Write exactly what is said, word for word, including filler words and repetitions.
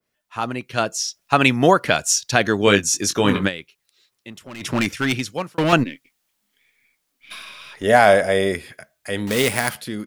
how many cuts, how many more cuts Tiger Woods is going to make in twenty twenty-three. He's one for one, Nick. Yeah, I I may have to